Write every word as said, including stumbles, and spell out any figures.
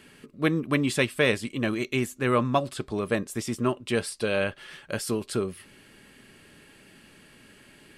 When when you say fairs, you know, it is there are multiple events. This is not just a, a sort of